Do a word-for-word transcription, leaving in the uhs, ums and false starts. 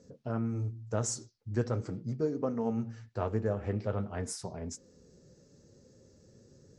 Ähm, das wird dann von eBay übernommen, da wird der Händler dann eins zu eins